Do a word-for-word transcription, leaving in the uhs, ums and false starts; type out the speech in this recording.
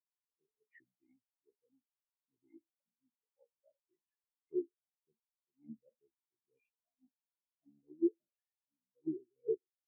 it, it should be within maybe a month of that date. So the, the main bit is, is this, um, I know I'm very aware